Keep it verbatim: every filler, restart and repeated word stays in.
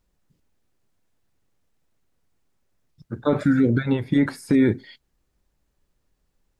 C'est pas toujours bénéfique. C'est